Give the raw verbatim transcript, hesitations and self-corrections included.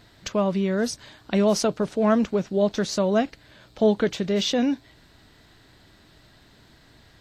twelve years. I also performed with Walter Solek, Polka Tradition,